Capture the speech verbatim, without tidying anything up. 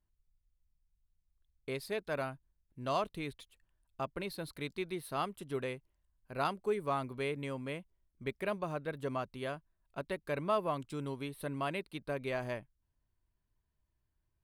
ਇਸੇ ਤਰ੍ਹਾਂ north East 'ਚ ਆਪਣੀ ਸੰਸਕ੍ਰਿਤੀ ਦੀ ਸਾਂਭ 'ਚ ਜੁੜੇ ਰਾਮਕੁਈਵਾਂਗਬੇ ਨਿਓਮੇ, ਬਿਕਰਮ ਬਹਾਦਰ ਜਮਾਤੀਆ ਅਤੇ ਕਰਮਾ ਵਾਂਗਚੂ ਨੂੰ ਵੀ ਸਨਮਾਨਿਤ ਕੀਤਾ ਗਿਆ ਹੈ।